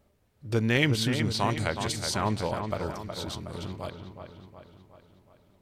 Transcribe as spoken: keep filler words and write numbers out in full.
The name the Susan name Sontag just sounds a lot better than Susan Rosenblatt.